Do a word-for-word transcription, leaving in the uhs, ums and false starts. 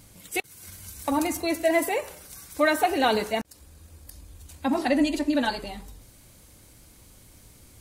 अब हम इसको इस तरह से थोड़ा सा हिला लेते हैं। अब हम हरे धनिया की चटनी बना लेते हैं।